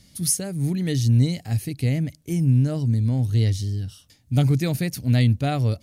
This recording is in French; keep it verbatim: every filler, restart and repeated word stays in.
Tout ça, vous l'imaginez, a fait quand même énormément réagir. D'un côté, en fait, on a une part